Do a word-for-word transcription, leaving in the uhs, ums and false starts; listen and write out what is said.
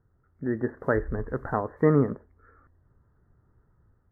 the displacement of Palestinians.